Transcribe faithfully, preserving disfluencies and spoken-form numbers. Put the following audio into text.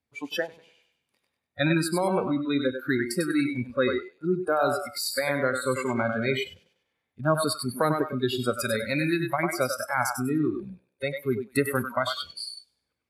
social change. And in this moment, we believe that creativity and play really does expand our social imagination. It helps us confront the conditions of today, and it invites us to ask new and thankfully different questions.